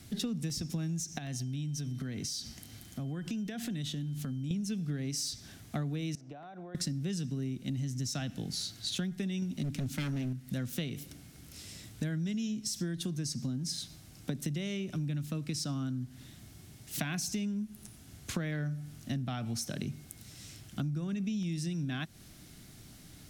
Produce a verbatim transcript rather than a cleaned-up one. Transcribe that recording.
Spiritual disciplines as means of grace. A working definition for means of grace are ways God works invisibly in his disciples, strengthening and confirming their faith. There are many spiritual disciplines, but today I'm going to focus on fasting, prayer, and Bible study. I'm going to be using Matthew